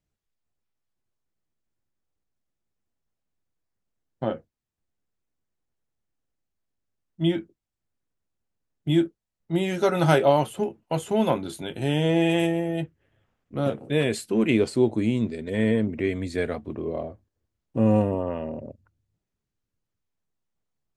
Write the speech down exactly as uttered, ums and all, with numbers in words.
はい。ミュ、ミュ、ミュージカルの、はい。あ、そう、あ、そうなんですね。へえ。まあね、ストーリーがすごくいいんでね、レイ・ミゼラブルは。うん。